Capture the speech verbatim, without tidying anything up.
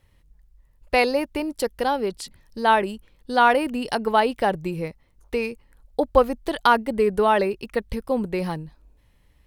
ਪਹਿਲੇ ਤਿੰਨ ਚੱਕਰਾਂ ਵਿੱਚ ਲਾੜੀ ਲਾੜੇ ਦੀ ਅਗਵਾਈ ਕਰਦੀ ਹੈ, ਤੇ ਉਹ ਪਵਿੱਤਰ ਅੱਗ ਦੇ ਦੁਆਲੇ ਇਕੱਠੇ ਘੁੰਮਦੇ ਹਨ।